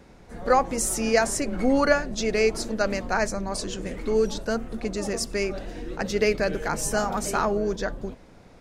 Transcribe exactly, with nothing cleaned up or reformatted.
propicia, assegura direitos fundamentais à nossa juventude, tanto no que diz respeito a direito à educação, à saúde, à cultura.